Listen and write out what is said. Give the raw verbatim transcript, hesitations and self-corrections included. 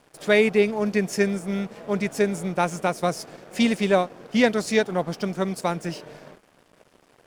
Trading und den Zinsen und die Zinsen, das ist das, was viele, viele hier interessiert und auch bestimmt fünfundzwanzig